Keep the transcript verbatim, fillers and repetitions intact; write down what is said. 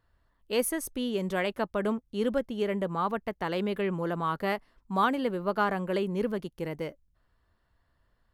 SSP என்றழைக்கப்படும் இருபத்தி இரண்டு மாவட்டத் தலைமைகள் மூலமாக மாநில விவகாரங்களை நிர்வகிக்கிறது.